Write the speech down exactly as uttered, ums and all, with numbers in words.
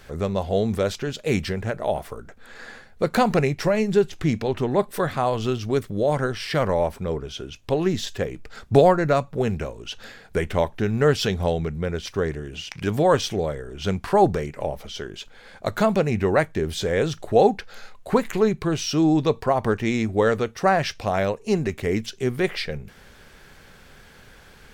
than the HomeVestor's agent had offered. The company trains its people to look for houses with water shut-off notices, police tape, boarded-up windows. They talk to nursing home administrators, divorce lawyers, and probate officers. A company directive says, quote, "Quickly pursue the property where the trash pile indicates eviction."